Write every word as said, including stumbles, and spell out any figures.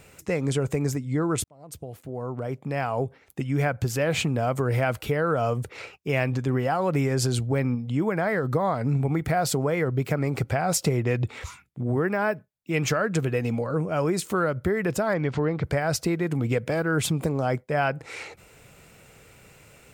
things are things that you're responsible for right now, that you have possession of or have care of. And the reality is, is when you and I are gone, when we pass away or become incapacitated, we're not in charge of it anymore, at least for a period of time. If we're incapacitated and we get better or something like that,